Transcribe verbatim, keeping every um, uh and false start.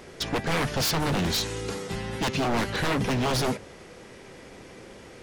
Repair facilities. If you are currently using